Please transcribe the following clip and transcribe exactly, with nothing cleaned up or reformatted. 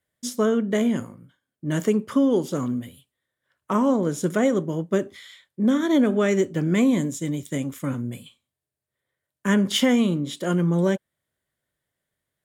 slowed down. Nothing pulls on me. All is available, but not in a way that demands anything from me. I'm changed on a molecular